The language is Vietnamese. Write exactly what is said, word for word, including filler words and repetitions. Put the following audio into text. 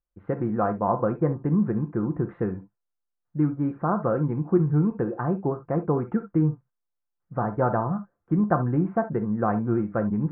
sẽ bị loại bỏ bởi danh tính vĩnh cửu thực sự. Điều gì phá vỡ những khuynh hướng tự ái của cái tôi trước tiên? Và do đó, chính tâm lý xác định loại người và những